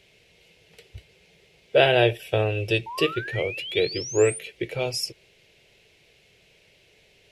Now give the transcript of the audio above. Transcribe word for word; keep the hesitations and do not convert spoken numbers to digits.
But I found it difficult to get work because of it.